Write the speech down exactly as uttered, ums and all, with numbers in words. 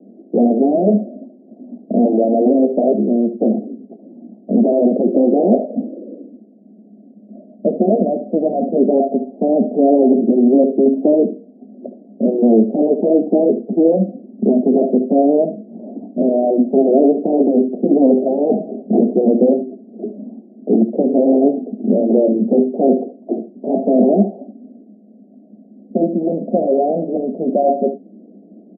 right now, and on the lower side, you're going to I'm going to take those out. Okay, next we're going to take out the front panel with the U S B port and the telephone port here. We'll pick up the camera. And from the other side, there's two more tabs. Just right there. So you click that on, and then just take, pop that off. So if you're going to turn around, you're going to take out the